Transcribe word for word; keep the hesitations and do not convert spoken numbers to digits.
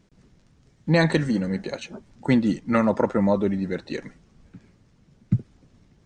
Neanche il vino mi piace, quindi non ho proprio modo di divertirmi.